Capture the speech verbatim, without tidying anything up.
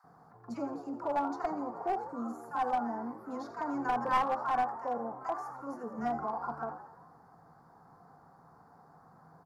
Dzięki połączeniu kuchni z salonem mieszkanie nabrało charakteru ekskluzywnego apartamentu.